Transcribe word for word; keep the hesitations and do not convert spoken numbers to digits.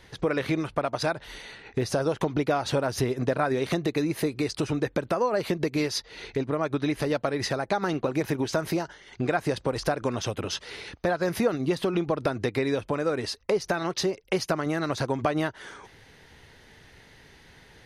por elegirnos para pasar estas dos complicadas horas de, de radio. Hay gente que dice que esto es un despertador, hay gente que es el programa que utiliza ya para irse a la cama. En cualquier circunstancia, gracias por estar con nosotros. Pero atención, y esto es lo importante, queridos ponedores, esta noche, esta mañana nos acompaña